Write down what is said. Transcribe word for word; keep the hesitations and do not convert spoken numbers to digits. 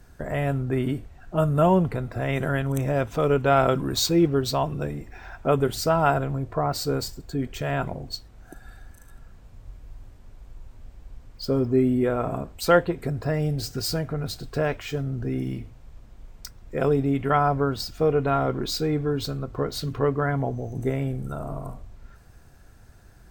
and the unknown container, and we have photodiode receivers on the other side, and we process the two channels. So the uh, circuit contains the synchronous detection, the L E D drivers, the photodiode receivers, and the pro some programmable gain uh,